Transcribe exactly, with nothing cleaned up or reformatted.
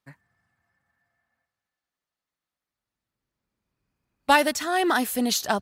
By the time I finished up